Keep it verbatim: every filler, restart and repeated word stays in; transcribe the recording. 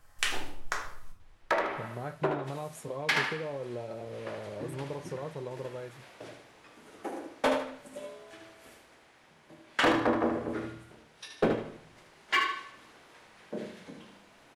طب معاك ملعب سرعات وكده ولا لازم اضرب سرعات ولا اضرب عادي؟